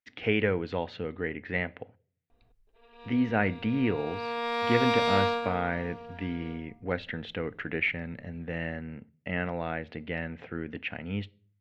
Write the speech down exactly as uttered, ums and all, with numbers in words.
Cato is also a great example. These ideals given to us by the Western Stoic tradition and then analyzed again through the Chinese